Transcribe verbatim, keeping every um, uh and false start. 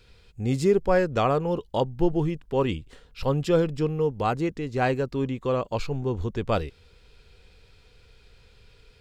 নিজের পায়ে দাঁড়ানোর অব্যবহিত পরেই সঞ্চয়ের জন্য বাজেটে জায়গা তৈরি করা অসম্ভব হতে পারে।